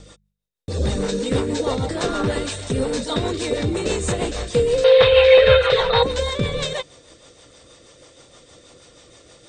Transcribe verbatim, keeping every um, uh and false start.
You walk away, you don't hear me say, keep